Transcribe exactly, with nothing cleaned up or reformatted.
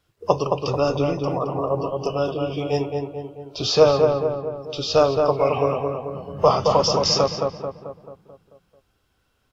أضرب تبادل طبعا أضرب تبادل في إن تساوي تساوي طبعا واحد فاصلة سبعة